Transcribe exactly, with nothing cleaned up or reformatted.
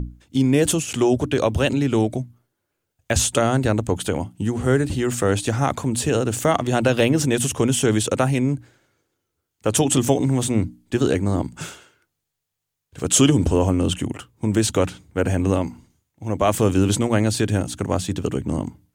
I Nettos logo, det oprindelige logo, er større end de andre bogstaver. You heard it here first. Jeg har kommenteret det før. Vi har endda ringet til Nettos kundeservice, og derhenne, der tog telefonen, hun var sådan, det ved jeg ikke noget om. Det var tydeligt, hun prøvede at holde noget skjult. Hun vidste godt, hvad det handlede om. Hun har bare fået at vide, hvis nogen ringer og siger det her, skal du bare sige, det ved du ikke noget om.